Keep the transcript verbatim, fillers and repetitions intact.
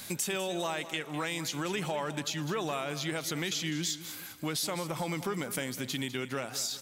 until like it rains really hard that you realize you have some issues with some of the home improvement things that you need to address.